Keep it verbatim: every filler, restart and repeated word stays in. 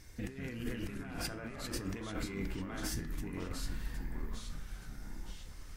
El, el tema salarial es el tema que, que más este,